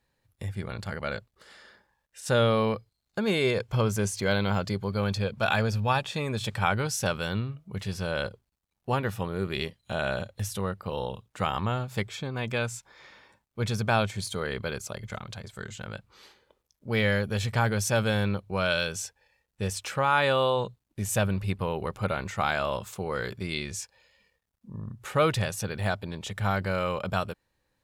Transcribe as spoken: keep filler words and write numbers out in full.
if you want to talk about it. So let me pose this to you. I don't know how deep we'll go into it, but I was watching The Chicago Seven, which is a wonderful movie, uh, historical drama, fiction, I guess, which is about a true story, but it's like a dramatized version of it, where the Chicago Seven was this trial. These seven people were put on trial for these protests that had happened in Chicago about the